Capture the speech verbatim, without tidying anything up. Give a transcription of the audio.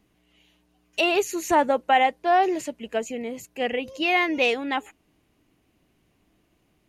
Es usado para todas las aplicaciones que requieran de una